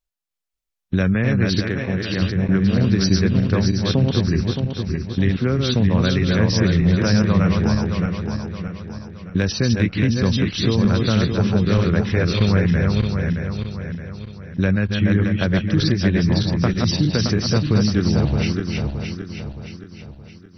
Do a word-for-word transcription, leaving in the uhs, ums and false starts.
La mer et ce qu'elle contient, le monde et ses habitants sont troublés. Les fleuves sont dans l'allégresse et les montagnes dans la joie. La scène décrite dans ce psaume atteint les profondeurs de la création elle-même. La nature, avec tous ses éléments, participe à cette symphonie de louange.